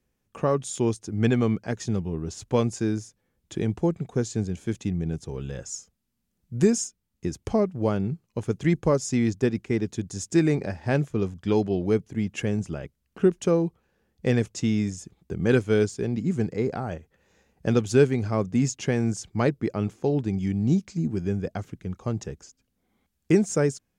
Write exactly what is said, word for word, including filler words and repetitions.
crowdsourced minimum actionable responses to important questions in fifteen minutes or less. This is part one of a three-part series dedicated to distilling a handful of global Web three trends like crypto, N F Ts, the metaverse, and even A I, and observing how these trends might be unfolding uniquely within the African context. Insights